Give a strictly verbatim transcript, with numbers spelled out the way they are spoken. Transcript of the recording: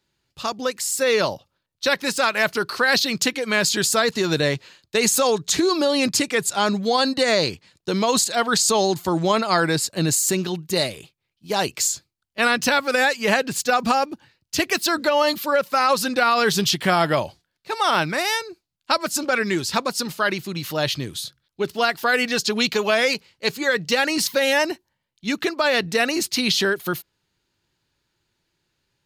Public sale. Check this out. After crashing Ticketmaster's site the other day, they sold two million tickets on one day, the most ever sold for one artist in a single day. Yikes. And on top of that, you head to StubHub. Tickets are going for one thousand dollars in Chicago. Come on, man. How about some better news? How about some Friday Foodie Flash news? With Black Friday just a week away, if you're a Denny's fan, you can buy a Denny's t-shirt for